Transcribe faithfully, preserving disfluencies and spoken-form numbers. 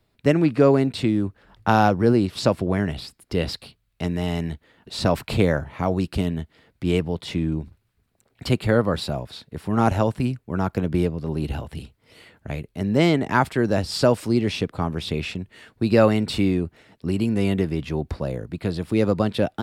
Then we go into uh, really self-awareness, DISC, and then self-care, how we can be able to take care of ourselves. If we're not healthy, we're not going to be able to lead healthy, right? And then after the self-leadership conversation, we go into leading the individual player. Because if we have a bunch of